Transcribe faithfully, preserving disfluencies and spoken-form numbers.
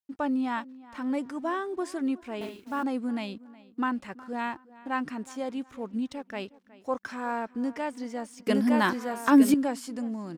कम्पानिया थांनाय गोबां बोसोरनिफ्राय बानायबोनाय मानथाखोआ रांखान्थियारि फ्र'डनि थाखाय हरखाबनो गाज्रि जासिगोन होन्ना आं जिंगा सिदोंमोन।